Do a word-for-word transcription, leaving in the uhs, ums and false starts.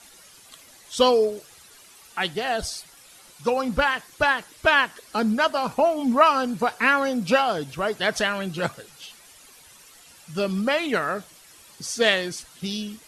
So, I guess, going back, back, back, another home run for Aaron Judge, right? That's Aaron Judge. The mayor says he